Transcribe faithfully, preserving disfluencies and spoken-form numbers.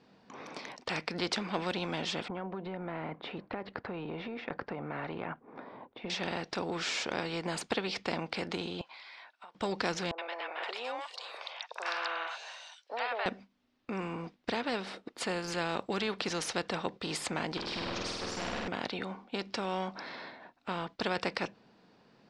tak deťom hovoríme, že v ňom budeme čítať, kto je Ježiš a kto je Mária. Čiže to už jedna z prvých tém, kedy poukazujeme na Máriu. A práve, práve cez úryvky zo Svätého písma deti môžu spoznať Máriu. Je to prvá taká